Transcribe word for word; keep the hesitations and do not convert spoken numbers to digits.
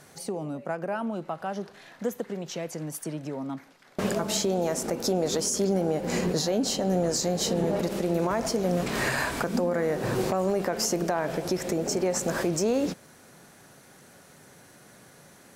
программу и покажут достопримечательности региона. Общение с такими же сильными женщинами, с женщинами-предпринимателями, которые полны, как всегда, каких-то интересных идей.